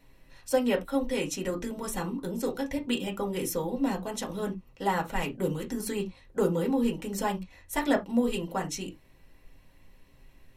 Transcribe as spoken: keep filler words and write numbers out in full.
Doanh nghiệp không thể chỉ đầu tư mua sắm, ứng dụng các thiết bị hay công nghệ số mà quan trọng hơn là phải đổi mới tư duy, đổi mới mô hình kinh doanh, xác lập mô hình quản trị